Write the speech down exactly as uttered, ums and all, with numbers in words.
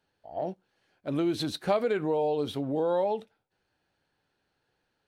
and lose its coveted role as the world